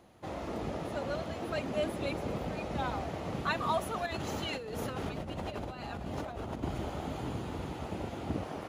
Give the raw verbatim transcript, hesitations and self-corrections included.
So little things like this makes me freak out. I'm also wearing shoes, so if my feet get wet, I'm gonna try to